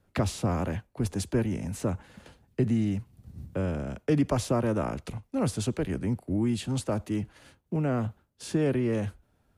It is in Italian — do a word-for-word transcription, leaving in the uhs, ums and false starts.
cassare questa esperienza e di, eh, e di passare ad altro. Nello stesso periodo in cui ci sono stati una serie